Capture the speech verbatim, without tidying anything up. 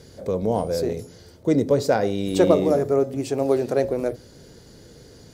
promuoverli. Sì. Quindi poi sai... C'è qualcuno che però dice non voglio entrare in quel mercato.